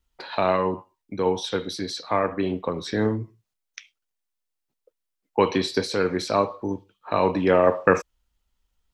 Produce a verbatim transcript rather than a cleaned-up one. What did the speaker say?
how those services are being consumed, what is the service output, how they are performed.